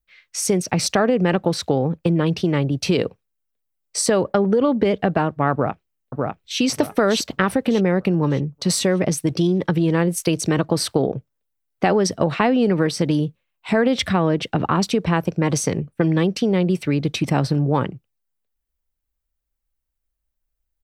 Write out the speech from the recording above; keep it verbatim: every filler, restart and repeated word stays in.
since I started medical school in nineteen ninety-two. So a little bit about Barbara. She's the first African-American woman to serve as the Dean of a United States medical school. That was Ohio University Heritage College of Osteopathic Medicine from nineteen ninety-three to two thousand one.